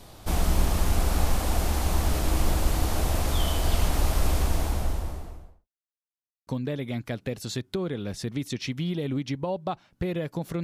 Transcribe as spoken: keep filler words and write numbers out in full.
Con deleghe anche al terzo settore, al servizio civile, Luigi Bobba, per confrontare